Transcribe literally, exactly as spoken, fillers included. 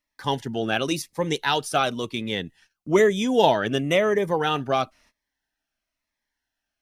comfortable in that, at least from the outside looking in. Where you are in the narrative around Brock